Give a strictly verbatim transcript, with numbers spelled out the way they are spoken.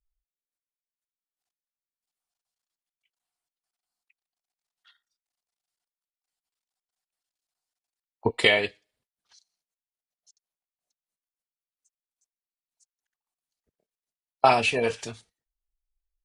Ok. Ah, certo.